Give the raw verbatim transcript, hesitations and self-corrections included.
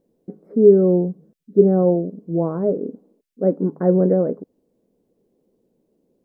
to, you know, why? Like, I wonder, like,